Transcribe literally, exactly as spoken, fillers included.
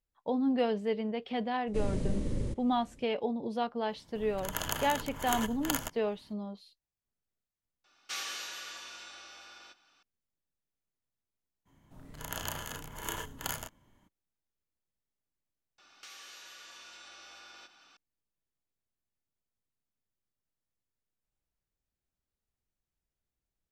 Onun gözlerinde keder gördüm. Bu maske onu uzaklaştırıyor. Gerçekten bunu mu istiyorsunuz?